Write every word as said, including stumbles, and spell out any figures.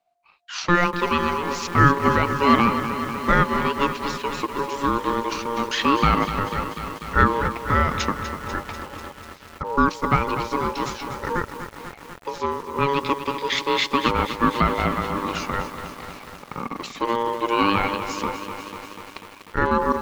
Şu anki benim sınavlarımda böyle etkisi olduğunu düşündüğüm şeyler var. Evet, çok çok kötü. Burası bence bizim ülkesi. Bizim memleketteki işte işte genel sınavlarla konuşuyor. Sorun duruyor yani. Evet.